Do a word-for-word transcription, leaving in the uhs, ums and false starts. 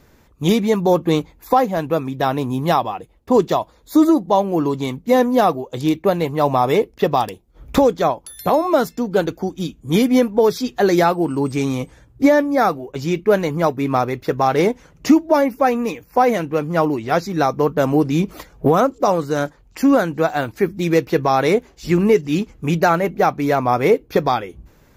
မြေပြင်ပေါ်တွင်five hundredမီတာနှင့်ညီမျှပါတယ်ထို့ကြောင့်စုစုပေါင်းကိုလိုချင်ပြန်မျှကိုအရေးတွက်နဲ့မြောက်မှာပဲဖြစ်ပါတယ်ထို့ကြောင့်ဒေါင်းမတ်စတူကန်တစ်ခုဤမြေပြင်ပေါ်ရှိအလျားကိုလိုချင်ရင်ပြန်မျှကိုအရေးတွက်နဲ့မြောက်ပေးမှာပဲဖြစ်ပါတယ်two point fiveနှင့်five hundredမြောက်လို့ရရှိလာသောတန်ဖိုးသည်one thousand two hundred fiftyပဲဖြစ်ပါတယ် unit သည်မီတာနဲ့ပြပေးရမှာပဲဖြစ်ပါတယ်